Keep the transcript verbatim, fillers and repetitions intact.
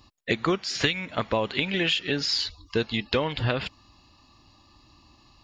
A good thing about English is that you don't have